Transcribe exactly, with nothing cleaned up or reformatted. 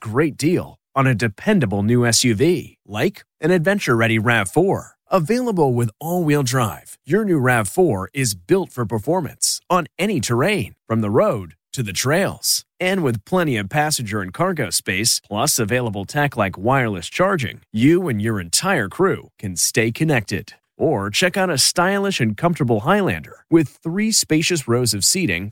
great deal on a dependable new S U V, like an adventure-ready RAV four. Available with all-wheel drive, your new RAV four is built for performance on any terrain, from the road to the trails. And with plenty of passenger and cargo space, plus available tech like wireless charging, you and your entire crew can stay connected. Or check out a stylish and comfortable Highlander with three spacious rows of seating